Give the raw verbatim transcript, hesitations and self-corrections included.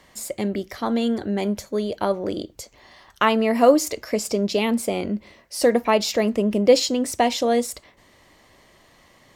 and becoming mentally elite. I'm your host, Kristen Jansen, certified strength and conditioning specialist,